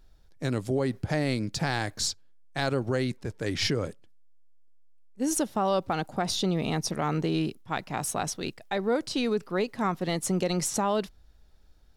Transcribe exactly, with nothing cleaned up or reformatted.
and avoid paying tax at a rate that they should. This is a follow-up on a question you answered on the podcast last week. I wrote to you with great confidence in getting solid